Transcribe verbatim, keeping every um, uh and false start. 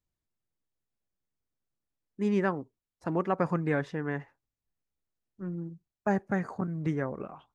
นี่นี่ต้องสมมติเราไปคนเดียวใช่ไหมอืมไปไปคนเดียวเหรอ